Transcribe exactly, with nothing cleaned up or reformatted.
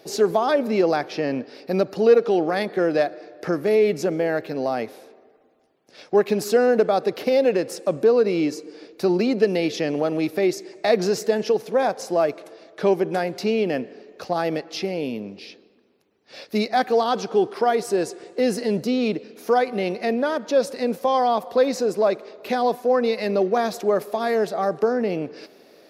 survive the election and the political rancor that pervades American life. We're concerned about the candidates' abilities to lead the nation when we face existential threats like covid nineteen and climate change. The ecological crisis is indeed frightening, and not just in far-off places like California in the West where fires are burning.